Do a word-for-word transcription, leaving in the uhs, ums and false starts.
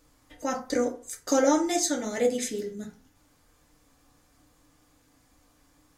quattro colonne sonore di film.